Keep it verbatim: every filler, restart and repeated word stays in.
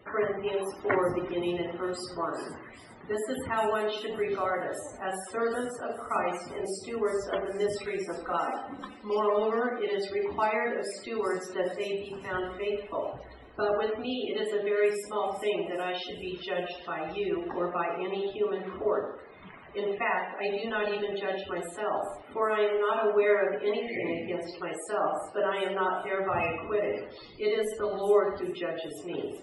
Corinthians four, beginning at verse one. This is how one should regard us, as servants of Christ and stewards of the mysteries of God. Moreover, it is required of stewards that they be found faithful. But with me it is a very small thing that I should be judged by you or by any human court. In fact, I do not even judge myself, for I am not aware of anything against myself, but I am not thereby acquitted. It is the Lord who judges me.